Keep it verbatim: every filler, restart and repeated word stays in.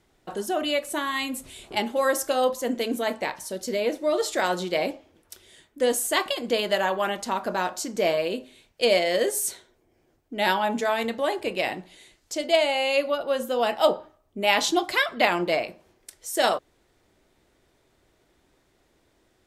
the zodiac signs and horoscopes and things like that. So today is World Astrology Day. The second day that I want to talk about today is, now I'm drawing a blank again. Today, what was the one? Oh, National Countdown Day. So